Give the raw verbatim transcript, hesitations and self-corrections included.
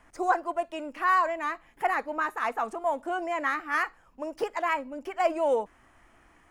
ชวนกูไปกินข้าวด้วยนะขนาดกูมาสายสองชั่วโมงครึ่งเนี่ยนะฮะมึงคิดอะไรมึงคิดอะไรอยู่